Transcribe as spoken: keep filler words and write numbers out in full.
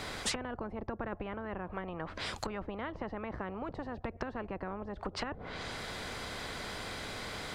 al concierto para piano de Rachmaninoff, cuyo final se asemeja en muchos aspectos al que acabamos de escuchar.